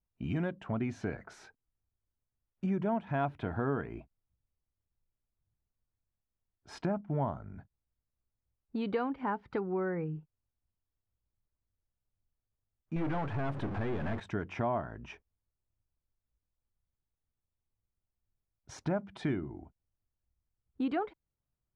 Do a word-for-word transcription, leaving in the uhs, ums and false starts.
Unit twenty-six. You don't have to hurry. Step one. You don't have to worry. You don't have to pay an extra charge. Step two. You don't